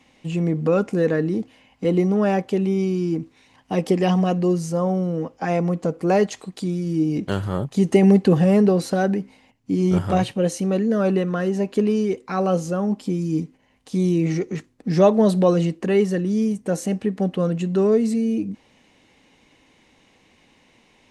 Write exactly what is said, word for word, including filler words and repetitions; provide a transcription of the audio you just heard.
Jimmy Butler ali, ele não é aquele aquele armadorzão ah, é muito atlético que Aham, que tem muito handle, sabe? E aham. parte pra cima, ele não, ele é mais aquele alazão que que jo- joga umas bolas de três ali, tá sempre pontuando de dois e